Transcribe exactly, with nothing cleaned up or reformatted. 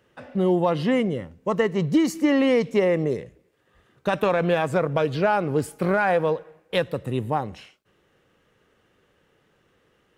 Уважение вот эти десятилетиями, которыми Азербайджан выстраивал этот реванш.